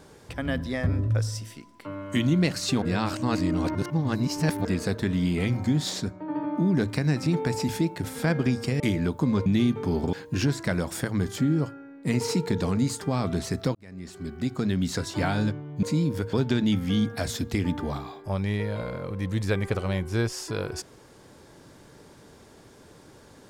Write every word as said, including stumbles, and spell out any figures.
Canadienne Pacifique. Une immersion des ateliers Angus où le Canadien Pacifique fabriquait et locomotivait pour jusqu'à leur fermeture, ainsi que dans l'histoire de cet organisme d'économie sociale, redonner vie à ce territoire. On est euh, au début des années quatre-vingt-dix. Euh,